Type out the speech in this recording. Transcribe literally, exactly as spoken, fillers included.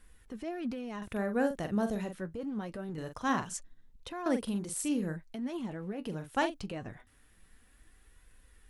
The very day after I wrote that Mother had forbidden my going to the class, Charlie came to see her, and they had a regular fight together.